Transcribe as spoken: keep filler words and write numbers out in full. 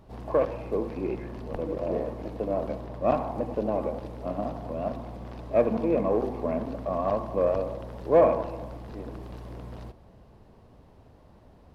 Cross Association, whatever it is. Mister Naga. What? Mister Naga. Uh-huh. Well, evidently an old friend of uh, Roy's.